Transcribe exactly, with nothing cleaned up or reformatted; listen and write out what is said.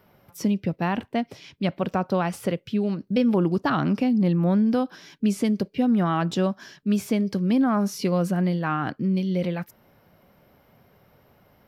più aperte, mi ha portato a essere più ben voluta anche nel mondo, mi sento più a mio agio, mi sento meno ansiosa nella, nelle relazioni